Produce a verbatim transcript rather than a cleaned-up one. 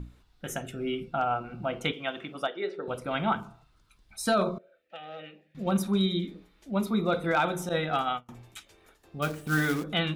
essentially um, like taking other people's ideas for what's going on. So um, once we once we look through, I would say um, look through, and